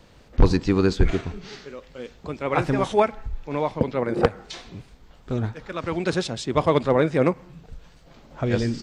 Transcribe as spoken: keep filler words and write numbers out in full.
positivo de su equipo. Pero, eh, ¿contra Valencia ¿Hacemos... va a jugar o no va a jugar contra Valencia? Perdona. Es que la pregunta es esa, si va a jugar contra Valencia o no. Javier,